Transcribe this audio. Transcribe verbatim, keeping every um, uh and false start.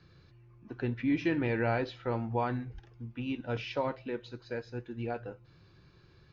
The confusion may arise from one being a short-lived successor to the other.